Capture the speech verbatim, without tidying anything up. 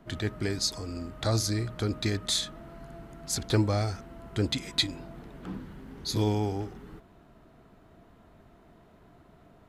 to take place on Thursday, twentieth September twenty eighteen. So